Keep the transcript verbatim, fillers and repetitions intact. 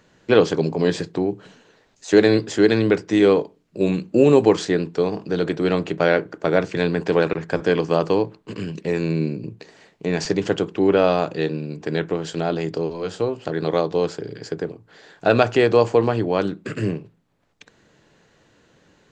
Claro, o sea, como, como dices tú, si hubieran, si hubieran invertido un uno por ciento de lo que tuvieron que pagar, pagar finalmente para el rescate de los datos en, en hacer infraestructura, en tener profesionales y todo eso, se habrían ahorrado todo ese, ese tema. Además que de todas formas, igual